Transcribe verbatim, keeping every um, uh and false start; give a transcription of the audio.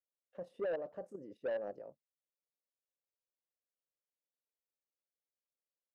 他需要辣，他自己需要辣椒。